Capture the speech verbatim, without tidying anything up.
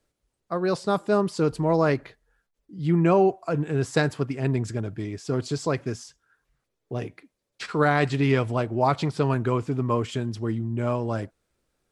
a real snuff film. So it's more like, you know, in, in a sense what the ending's going to be. So it's just like this like tragedy of like watching someone go through the motions where, you know, like